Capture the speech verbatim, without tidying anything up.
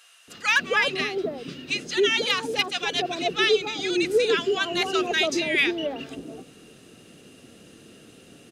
broad-minded. He's generally accepted by the believer in the unity and oneness of Nigeria.